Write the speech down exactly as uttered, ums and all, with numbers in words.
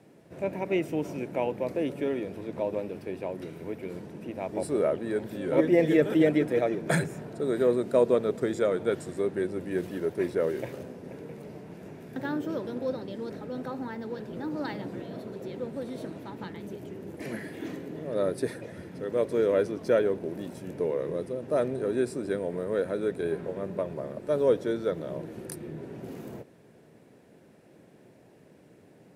那他被说是高端，被薛瑞元说是高端的推销员，你会觉得替他不是啊 ？B N T 啊 ，B N T 的 B N T 的推销员，这个就是高端的推销员在指责别人是 B N T 的推销员。他刚刚说有跟郭董联络讨论高虹安的问题，那后来两个人有什么结论，或者是什么方法来解决？啊，这讲到最后还是加油鼓励居多了。反正当然有些事情我们会还是给虹安帮忙啊，但是我也觉得这样的哦。